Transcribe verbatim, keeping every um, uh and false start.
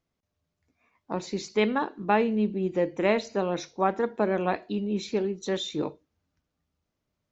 El sistema va inhibir de tres de les quatre per a la inicialització.